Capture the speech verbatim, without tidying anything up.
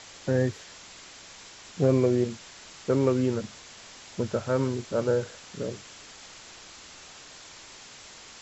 ماشي. يلا بينا. يلا بينا. متحمس على الآخر. يلا.